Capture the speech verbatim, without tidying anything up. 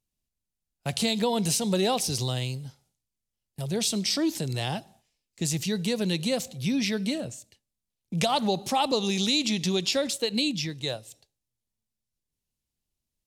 I can't go into somebody else's lane. Now, there's some truth in that, because if you're given a gift, use your gift. God will probably lead you to a church that needs your gift.